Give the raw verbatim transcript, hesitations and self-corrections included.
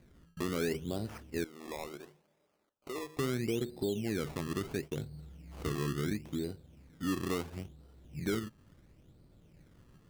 Una vez más, es padre. Todos pueden ver cómo la sangre seca se vuelve líquida y roja del